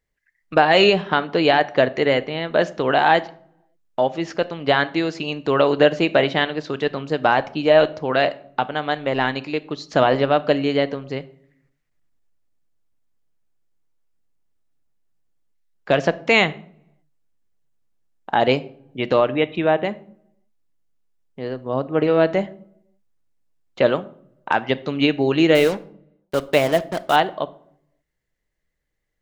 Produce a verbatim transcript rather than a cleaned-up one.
भाई हम तो याद करते रहते हैं, बस थोड़ा आज ऑफिस का तुम जानती हो सीन, थोड़ा उधर से ही परेशान होकर सोचा तुमसे बात की जाए और थोड़ा अपना मन बहलाने के लिए कुछ सवाल जवाब कर लिए जाए तुमसे। कर सकते हैं। अरे ये तो और भी अच्छी बात है। ये तो बहुत बढ़िया बात है। चलो, अब जब तुम ये बोल ही रहे हो तो पहला सवाल और